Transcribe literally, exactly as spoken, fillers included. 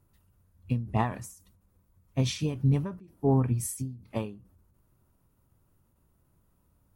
embarrassed, as she had never before received a